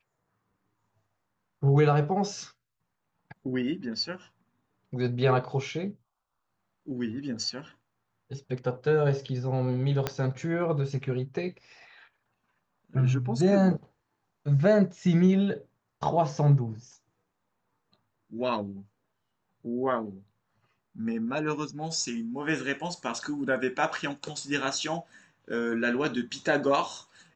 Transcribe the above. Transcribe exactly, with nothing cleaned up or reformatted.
Vous voulez la réponse? Oui, bien sûr. Vous êtes bien accrochés. Oui, bien sûr. Les spectateurs, est-ce qu'ils ont mis leur ceinture de sécurité? Je pense que non. vingt-six mille trois cent douze. Waouh, waouh. Mais malheureusement, c'est une mauvaise réponse parce que vous n'avez pas pris en considération euh, la loi de Pythagore.